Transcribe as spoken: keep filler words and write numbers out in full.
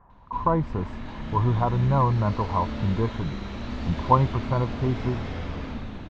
crisis or who had a known mental health condition. In twenty percent of cases,